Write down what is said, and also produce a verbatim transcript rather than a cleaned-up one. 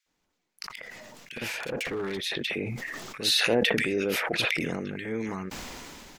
The Federicity was said to be the force beyond the new month.